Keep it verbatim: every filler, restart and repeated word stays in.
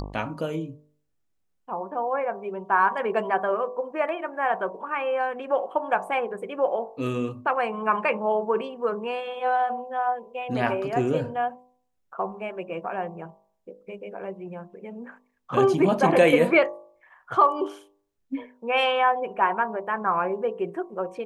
Tám cây. Sáu thôi, làm gì mình tám, tại vì gần nhà tớ ở công viên ấy, đâm ra là tớ cũng hay ờ, đi bộ, không đạp xe thì tớ sẽ đi bộ. Ừ, Xong rồi ngắm cảnh hồ, vừa đi vừa nghe ờ, ờ, nghe mấy nhạc cái các ờ, thứ à? trên ờ, không, nghe mấy cái gọi là nhỉ, cái, cái, cái gọi là gì nhỉ, tự nhiên Ờ, không chim hót dịch ra trên được cây tiếng á. Việt. Không, nghe ờ, những cái mà người ta nói về kiến thức ở trên